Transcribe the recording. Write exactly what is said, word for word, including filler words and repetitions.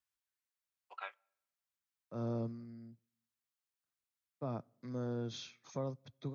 Ok. Ahm, pá, mas fora de Portugal.